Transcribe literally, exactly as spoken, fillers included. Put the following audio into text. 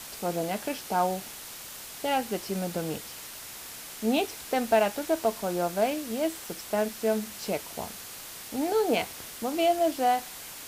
tworzenia kryształów. Teraz lecimy do miedzi. Miedź w temperaturze pokojowej jest substancją ciekłą. No nie, bo wiemy, że